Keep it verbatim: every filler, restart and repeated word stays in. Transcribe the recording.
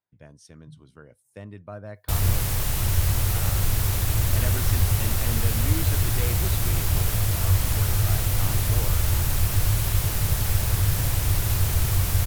Ben Simmons was very offended by that comment. And ever since, and, and the news of the day this week was uh, reported by Tom Ford.